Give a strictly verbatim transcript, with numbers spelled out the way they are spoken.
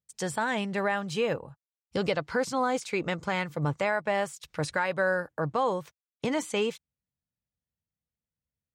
designed around you. You'll get a personalized treatment plan from a therapist, prescriber, or both in a safe